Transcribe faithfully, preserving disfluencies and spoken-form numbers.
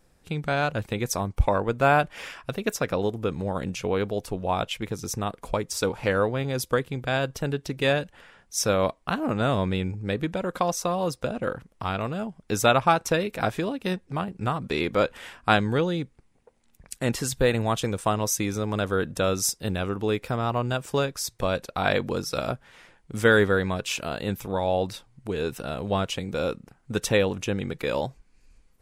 Bad. I think it's on par with that. I think it's like a little bit more enjoyable to watch because it's not quite so harrowing as Breaking Bad tended to get. So I don't know. I mean, maybe Better Call Saul is better. I don't know. Is that a hot take? I feel like it might not be, but I'm really anticipating watching the final season whenever it does inevitably come out on Netflix. But I was uh, very, very much uh, enthralled with uh, watching the the tale of Jimmy McGill.